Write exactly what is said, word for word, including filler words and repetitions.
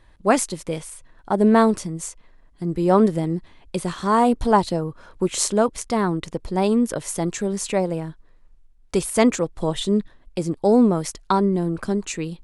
West of this are the mountains, and beyond them is a high plateau which slopes down to the plains of Central Australia. This central portion is an almost unknown country,